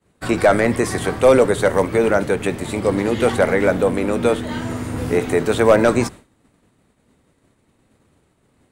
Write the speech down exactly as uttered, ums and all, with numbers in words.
Lógicamente, todo lo que se rompió durante ochenta y cinco minutos se arregla en dos minutos. Este, entonces, bueno, no quise...